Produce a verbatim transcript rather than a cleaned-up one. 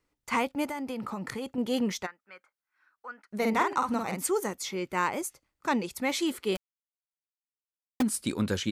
teilt mir dann den konkreten Gegenstand mit. Und wenn dann auch noch ein Zusatzschild da ist, kann nichts mehr schiefgehen. Die Unterschiede